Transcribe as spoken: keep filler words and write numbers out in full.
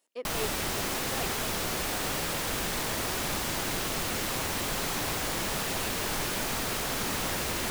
It made right.